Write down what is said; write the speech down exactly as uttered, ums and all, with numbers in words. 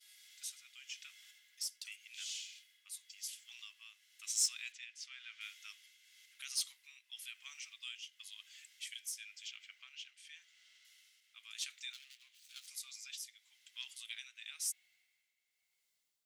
Das hat er deutsch dann? Ist behindert. Also die ist wunderbar. Das ist so R T L zwei Level. Da, du kannst es gucken auf Japanisch oder Deutsch. Also ich würde es dir natürlich auf Japanisch empfehlen. Aber ich habe den zwanzig sechzehn geguckt. War auch sogar einer der ersten.